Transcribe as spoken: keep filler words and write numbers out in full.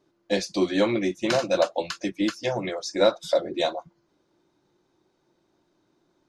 Estudió medicina de la Pontificia Universidad Javeriana.